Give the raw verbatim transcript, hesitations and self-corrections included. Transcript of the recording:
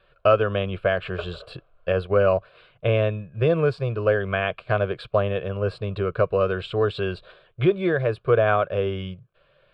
other manufacturers as, to, as well. And then listening to Larry Mack kind of explain it and listening to a couple other sources, Goodyear has put out a